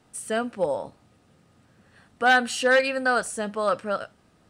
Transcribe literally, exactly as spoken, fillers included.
simple. But I'm sure even though it's simple, it pro